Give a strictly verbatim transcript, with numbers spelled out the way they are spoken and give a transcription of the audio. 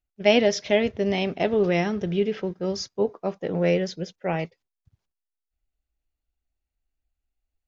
Vedas carried the name everywhere, the beautiful girls spoke of the Vedas with pride.